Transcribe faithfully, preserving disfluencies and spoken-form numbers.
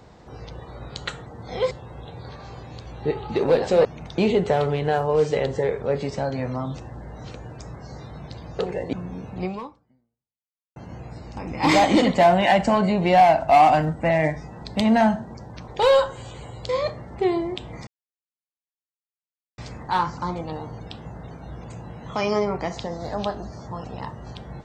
What? So you should tell me now. What was the answer? What'd you tell your mom? Limo? Yeah, you should tell me. I told you, Bia. Oh, unfair. Hey na. Ah, ano na lang. Ako yung question. What? Oh, yeah.